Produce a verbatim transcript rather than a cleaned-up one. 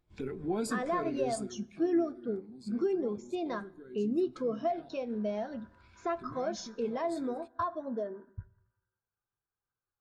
À l'arrière du peloton, Bruno Senna et Nico Hülkenberg s'accrochent et l'Allemand abandonne.